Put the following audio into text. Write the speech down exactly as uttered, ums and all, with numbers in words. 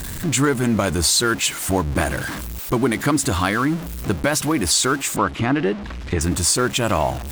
driven by the search for better. But when it comes to hiring, the best way to search for a candidate isn't to search at all.